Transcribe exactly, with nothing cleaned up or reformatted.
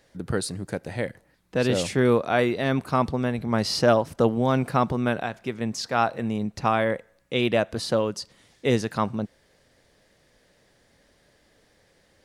the person who cut the hair. That so. is true. I am complimenting myself. The one compliment I've given Scott in the entire eight episodes is a compliment.